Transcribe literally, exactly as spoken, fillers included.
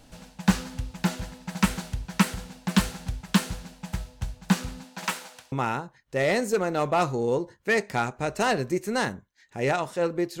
Ma, de'en zemano bahul, ve'kah patar ditnan. היה אוכל